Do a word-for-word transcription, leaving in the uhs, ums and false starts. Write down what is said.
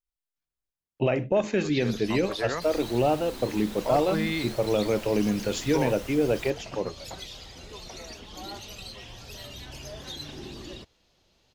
La hipòfisi anterior està regulada per l'hipotàlem i per la retroalimentació negativa d'aquests òrgans.